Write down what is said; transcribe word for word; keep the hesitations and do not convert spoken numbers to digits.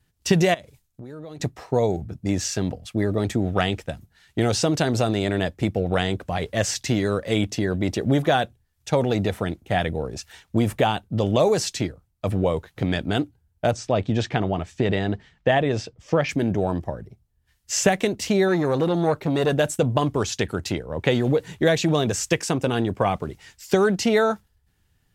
Today, we are going to probe these symbols. We are going to rank them. You know, sometimes on the internet, people rank by S tier, A tier, B tier. We've got totally different categories. We've got the lowest tier of woke commitment. That's like you just kind of want to fit in. That is freshman dorm party. Second tier, you're a little more committed. That's the bumper sticker tier, okay? You're, you're actually willing to stick something on your property. Third tier,